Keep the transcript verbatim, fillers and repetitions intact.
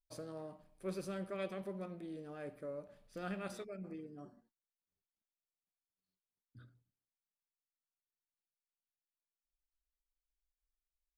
sono, forse sono ancora troppo bambino, ecco, sono rimasto bambino.